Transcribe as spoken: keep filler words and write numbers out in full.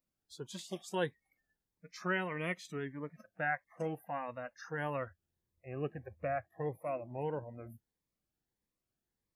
So it just looks like a trailer next to it. If you look at the back profile of that trailer, and you look at the back profile of the motorhome, they're